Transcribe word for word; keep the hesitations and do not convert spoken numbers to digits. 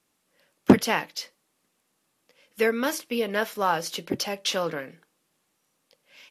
Protect. There must be enough laws to protect children.